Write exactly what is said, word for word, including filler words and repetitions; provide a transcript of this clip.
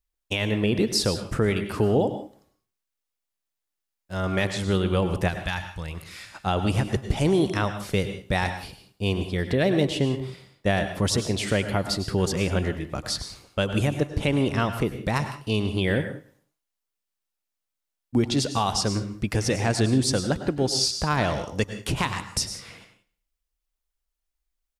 animated, so pretty cool. Uh, matches really well with that back bling. Uh, we have the Penny outfit back in here. Did I mention that Forsaken Strike harvesting tool is eight hundred V-Bucks? But we have the Penny outfit back in here, which is awesome because it has a new selectable style, the cat.